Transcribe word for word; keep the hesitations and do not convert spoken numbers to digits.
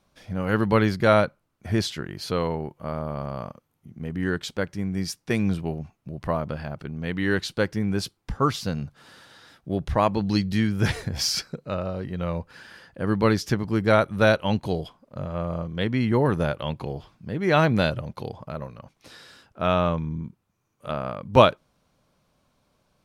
you know, everybody's got history. So uh, maybe you're expecting these things will, will probably happen. Maybe you're expecting this person will probably do this. Uh, you know, everybody's typically got that uncle. Uh, maybe you're that uncle. Maybe I'm that uncle. I don't know. Um, uh, but